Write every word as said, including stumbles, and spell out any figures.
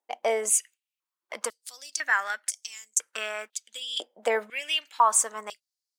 is de- fully developed, and it they they're really impulsive, and they